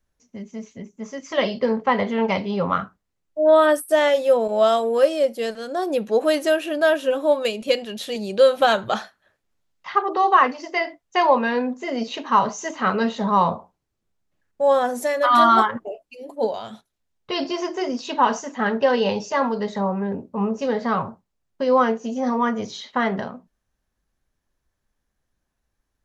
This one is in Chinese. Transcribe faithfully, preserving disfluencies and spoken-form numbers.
只只是只是吃了一顿饭的这种感觉有吗？哇塞，有啊，我也觉得。那你不会就是那时候每天只吃一顿饭吧？差不多吧，就是在在我们自己去跑市场的时候哇塞，那真的好啊，辛苦啊！对，就是自己去跑市场调研项目的时候，我们我们基本上会忘记，经常忘记吃饭的。